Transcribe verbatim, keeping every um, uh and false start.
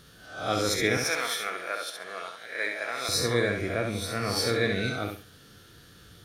Els aspirants de nacionalitat espanyola acreditaran la seva identitat mostrant el seu D N I al